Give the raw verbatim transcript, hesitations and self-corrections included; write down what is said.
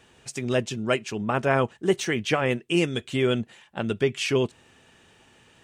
legend Rachel Maddow, literary giant Ian McEwan, and The Big Short.